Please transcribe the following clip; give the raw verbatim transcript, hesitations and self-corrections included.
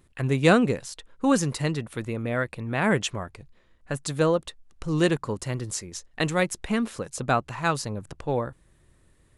And the youngest, who was intended for the American marriage market, has developed political tendencies and writes pamphlets about the housing of the poor.